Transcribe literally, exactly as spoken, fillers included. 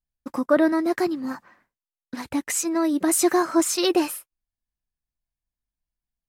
心の中にも私の居場所が欲しいです。